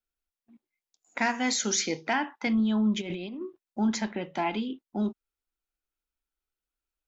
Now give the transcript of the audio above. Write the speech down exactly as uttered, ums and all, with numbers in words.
Cada societat tenia un gerent, un secretari, un